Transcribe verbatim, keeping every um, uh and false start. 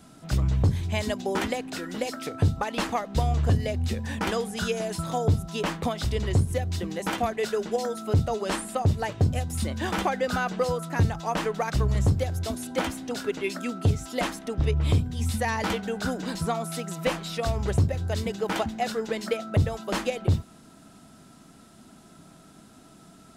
Hannibal Lecter, lecture, body part bone collector. Nosy ass hoes get punched in the septum. That's part of the woes for throwing soft like Epsom. Part of my bros kinda off the rocker and steps. Don't step stupid or you get slept stupid. East side of the root, zone six vet. Showing respect, a nigga forever in debt, but don't forget it.